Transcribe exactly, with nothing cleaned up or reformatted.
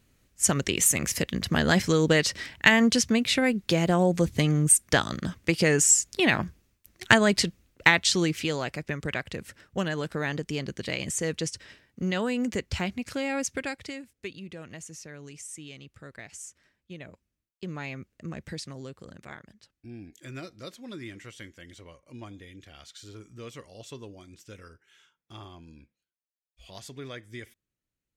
some of these things fit into my life a little bit and just make sure I get all the things done because, you know, I like to actually feel like I've been productive when I look around at the end of the day instead of just knowing that technically I was productive, but you don't necessarily see any progress, you know, in my in my personal local environment. Mm, and that that's one of the interesting things about mundane tasks is that those are also the ones that are um, possibly like the